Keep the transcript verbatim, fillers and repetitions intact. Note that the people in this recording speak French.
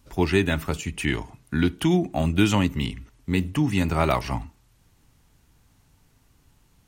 projets d'infrastructure, le tout en deux ans et demi. Mais d'où viendra l'argent ?